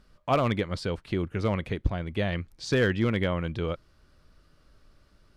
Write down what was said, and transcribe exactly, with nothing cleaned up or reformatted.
I don't want to get myself killed because I want to keep playing the game. Sarah, do you want to go in and do it?